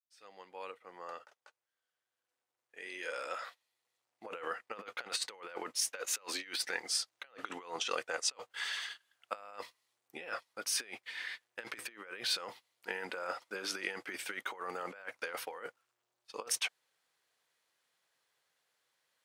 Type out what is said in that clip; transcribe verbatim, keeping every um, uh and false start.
Someone bought it from a, a uh, whatever, another kind of store that would that sells used things, kind of like Goodwill and shit like that. So, uh, yeah, let's see. M P three ready, so, and uh, there's the M P three cord on the back there for it. So let's turn.